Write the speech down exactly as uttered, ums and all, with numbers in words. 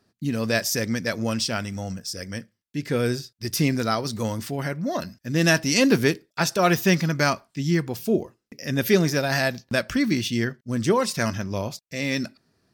you know, that segment, that one shining moment segment, because the team that I was going for had won. And then at the end of it, I started thinking about the year before and the feelings that I had that previous year when Georgetown had lost. And